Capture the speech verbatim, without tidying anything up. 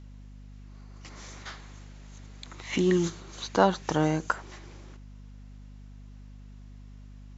фильм стартрек